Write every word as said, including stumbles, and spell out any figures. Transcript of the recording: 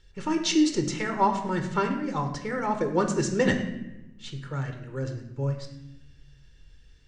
If I choose to tear off my finery, I'll tear it off at once this minute, she cried in a resonant voice.